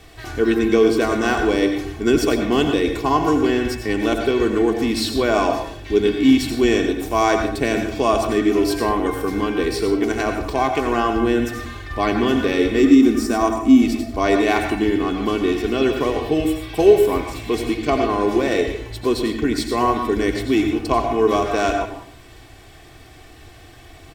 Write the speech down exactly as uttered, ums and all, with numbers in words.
Everything goes down that way. And then it's like Monday, calmer winds and leftover northeast swell with an east wind at five to ten plus, maybe a little stronger for Monday. So we're going to have the clocking around winds by Monday, maybe even southeast by the afternoon on Monday. It's another cold front supposed to be coming our way. It's supposed to be pretty strong for next week. We'll talk more about that